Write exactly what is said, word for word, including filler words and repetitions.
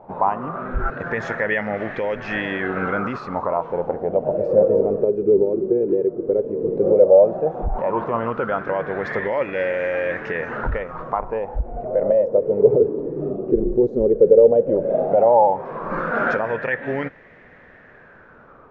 compagni, e penso che abbiamo avuto oggi un grandissimo carattere, perché dopo che siamo andati in svantaggio due volte le recuperati tutte e due le volte e all'ultimo minuto abbiamo trovato questo gol eh, che ok, a parte che per me è stato un gol che forse non ripeterò mai più, però ci ha dato tre punti.